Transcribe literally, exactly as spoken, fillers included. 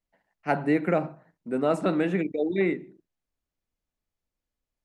حد يكره ده؟ انا اصلا ماشي الجوية.